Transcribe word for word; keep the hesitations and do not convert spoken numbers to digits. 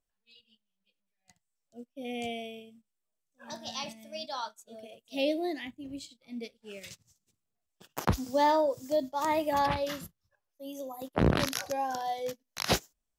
Okay. Okay, I have three dogs here. Okay, Kaylin, I think we should end it here. Well, goodbye, guys. Please like and subscribe.